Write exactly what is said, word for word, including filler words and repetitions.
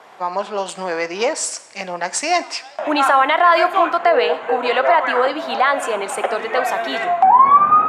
Vamos los nueve diez en un accidente. Unisabanaradio punto t v cubrió el operativo de vigilancia en el sector de Teusaquillo.